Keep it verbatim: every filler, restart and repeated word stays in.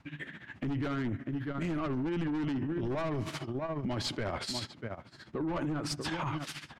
And you're going, and you're going, man, I really, really, really love, love my spouse. My spouse. But right now it's but tough. Right now,